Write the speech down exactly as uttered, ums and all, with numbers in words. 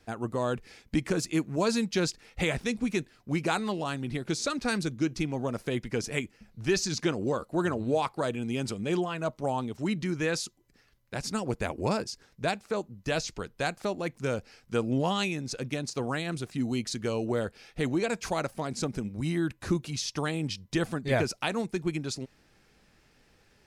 that regard, because it wasn't just, hey, I think we can, we got an alignment here, because sometimes a good team will run a fake because, hey, this is going to work. We're going to walk right into the end zone. They line up wrong. If we do this, that's not what that was. That felt desperate. That felt like the the Lions against the Rams a few weeks ago where, hey, we got to try to find something weird, kooky, strange, different, because yeah. I don't think we can just...